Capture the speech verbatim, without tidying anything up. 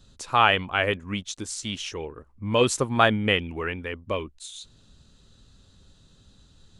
time I had reached the seashore, most of my men were in their boats.